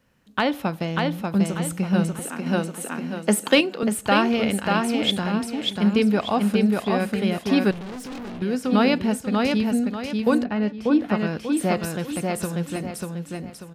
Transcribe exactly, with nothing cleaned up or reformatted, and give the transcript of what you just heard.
Alpha-Wellen, Alpha-Wellen unseres Gehirns. Unseres Gehirns. Es bringt uns es daher bringt uns in einen Zustand, Zustand, in dem wir offen wir für kreative Lösungen, neue Perspektiven, neue Perspektiven und eine tiefere Selbstreflexion sind.